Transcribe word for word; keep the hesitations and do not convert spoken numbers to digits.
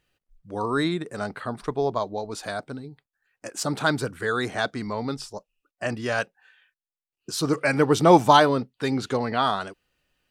worried and uncomfortable about what was happening, sometimes at very happy moments. And yet, so there, and there was no violent things going on.